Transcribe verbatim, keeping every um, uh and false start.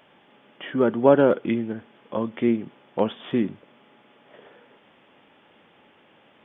to add water in our game or scene.